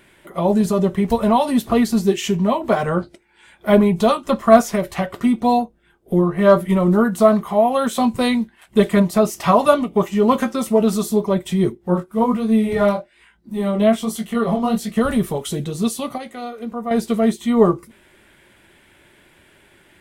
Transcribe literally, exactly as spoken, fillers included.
all these other people, and all these places that should know better. I mean, don't the press have tech people or have, you know, nerds on call or something that can just tell them, well, can you look at this? What does this look like to you? Or go to the, uh, you know, national security, Homeland Security folks, say, does this look like an improvised device to you? Or